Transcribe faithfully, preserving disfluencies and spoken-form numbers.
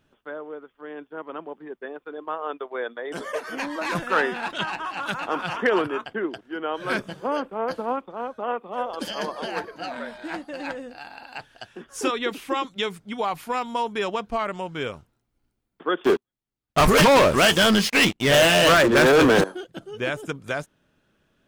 Fairweather friend jumping. I'm over here dancing in my underwear, neighbor. Like I'm crazy. I'm killing it too. You know, I'm like, ha, ha, ha, ha, ha, ha. I'm, I'm, I'm right. So you're from you're you are from Mobile. What part of Mobile? Pritchard. Of course, right down the street. Yeah, right. That's yeah, the, man. That's the that's